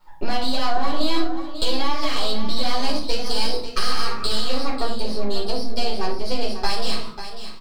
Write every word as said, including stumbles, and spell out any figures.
María Olia era la enviada especial a aquellos acontecimientos interesantes en España.